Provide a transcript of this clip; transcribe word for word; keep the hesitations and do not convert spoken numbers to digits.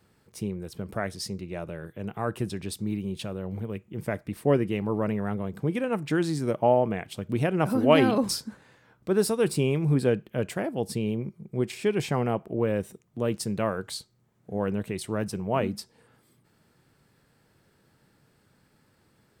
team that's been practicing together, and our kids are just meeting each other. And we like, in fact, before the game, we're running around going, can we get enough jerseys that all match? Like we had enough oh, white, no. but this other team who's a, a travel team, which should have shown up with lights and darks, or in their case, reds and whites.